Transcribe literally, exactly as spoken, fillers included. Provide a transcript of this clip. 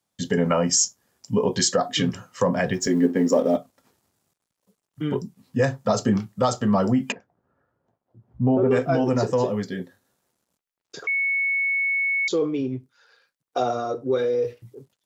has been a nice little distraction from editing and things like that. Mm. But yeah, that's been that's been my week. More than uh, more than I thought I was doing. So I mean, uh, where